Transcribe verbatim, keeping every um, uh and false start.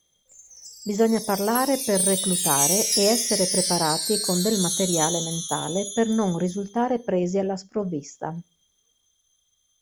Bisogna parlare per reclutare e essere preparati con del materiale mentale per non risultare presi alla sprovvista.